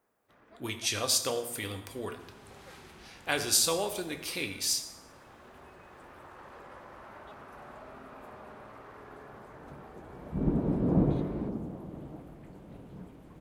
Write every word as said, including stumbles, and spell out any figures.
We just don't feel important. As is so often the case,